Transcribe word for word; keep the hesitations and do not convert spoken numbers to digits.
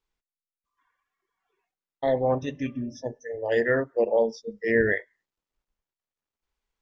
I wanted to do something lighter but also daring.